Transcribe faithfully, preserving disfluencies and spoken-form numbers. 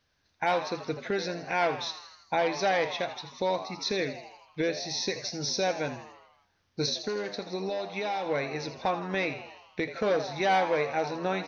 Out of the prison house, Isaiah chapter forty-two, verses six and seven. The Spirit of the Lord Yahweh is upon me, because Yahweh has anointed